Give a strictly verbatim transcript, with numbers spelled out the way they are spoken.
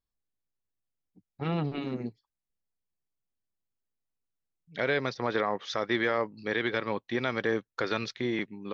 हम्म हम्म। अरे मैं समझ रहा हूँ, शादी ब्याह मेरे भी घर में होती है ना, मेरे कजन्स की मतलब